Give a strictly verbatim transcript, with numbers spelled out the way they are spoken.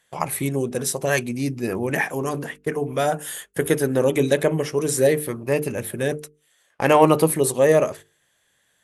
عارفينه وده لسه طالع جديد، ونح... ونقعد نحكي لهم بقى فكرة ان الراجل ده كان مشهور ازاي في بداية الألفينات، انا وانا طفل صغير.